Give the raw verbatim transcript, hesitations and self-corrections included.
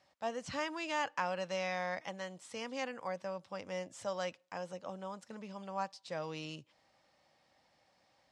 By the time we got out of there, and then Sam had an ortho appointment, so like I was like, oh, no one's going to be home to watch Joey.